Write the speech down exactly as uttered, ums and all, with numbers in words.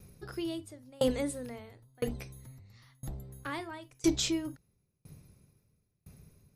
A creative name, isn't it? Like, I like to chew